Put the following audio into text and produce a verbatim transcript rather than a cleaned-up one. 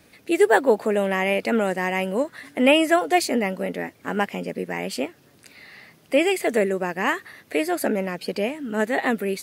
ပြည်သူ့ဘက်ကိုခိုလုံလာတဲ့တပ်မတော်သားတိုင်းကိုအနေဆုံးအသက်ရှင်သန်ခွင့်အတွက်အာမခံချက်ပေးပါရရှင်။သေးစိတ်ဆက်သွယ်လိုပါက Facebook စာမျက်နှာဖြစ်တဲ့ Mother Embrace